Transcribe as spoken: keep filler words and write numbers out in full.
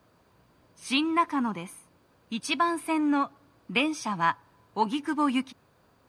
新中野です。いちばん線の電車は荻窪行き。